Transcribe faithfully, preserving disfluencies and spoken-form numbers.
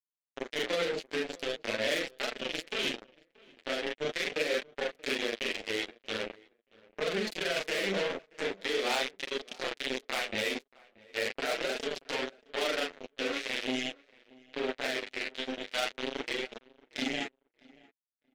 Porque quando as pessoas aparecem, está tudo destruído. Sabe? Não tem ideia do que seria aquele jeito. Quando a gente tira a série, você vê lá em tudo, só aqueles painéis, é, para Brasil, fora da mudança e colocar ele dentro do estado do governo. E